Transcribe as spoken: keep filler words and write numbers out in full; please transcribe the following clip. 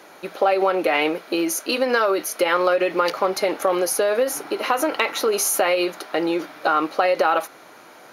you play one game is, even though it's downloaded my content from the servers, it hasn't actually saved a new um, player data